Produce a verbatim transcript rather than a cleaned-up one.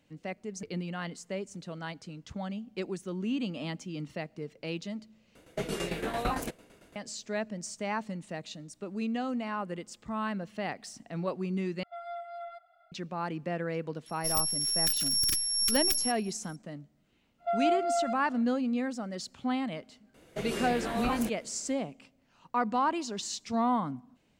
infectives in the United States until nineteen twenty. It was the leading anti-infective agent against strep and staph infections, but we know now that its prime effects and what we knew then made your body better able to fight off infection. Let me tell you something. We didn't survive a million years on this planet because we didn't get sick. Our bodies are strong.